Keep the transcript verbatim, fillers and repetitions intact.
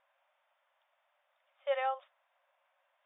сериал